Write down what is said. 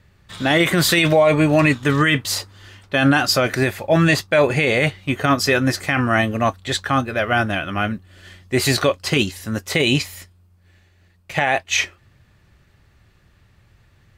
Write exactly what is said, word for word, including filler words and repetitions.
Now you can see why we wanted the ribs down that side, because if on this belt here, you can't see it on this camera angle, and I just can't get that around there at the moment. This has got teeth, and the teeth catch